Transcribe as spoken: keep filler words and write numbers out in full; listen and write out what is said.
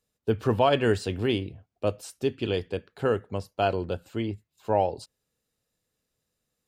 The providers agree, but stipulate that Kirk must battle the three thralls.